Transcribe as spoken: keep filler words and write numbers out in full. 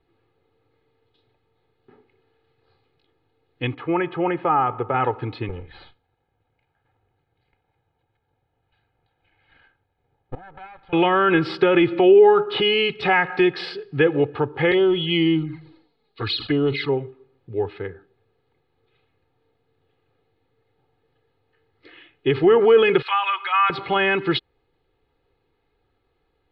In twenty twenty-five, the battle continues. We're about to learn and study four key tactics that will prepare you for spiritual warfare. If we're willing to follow God's plan for